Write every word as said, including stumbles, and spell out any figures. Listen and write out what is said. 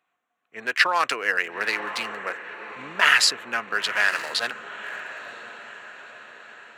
in the Toronto area where they were dealing with massive numbers of animals. And